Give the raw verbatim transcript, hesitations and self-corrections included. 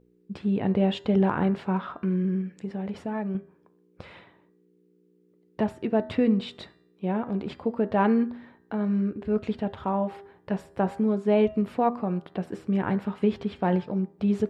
die an der Stelle einfach, wie soll ich sagen, das übertüncht. Ja? Und ich gucke dann ähm, wirklich darauf, dass das nur selten vorkommt. Das ist mir einfach wichtig, weil ich um diese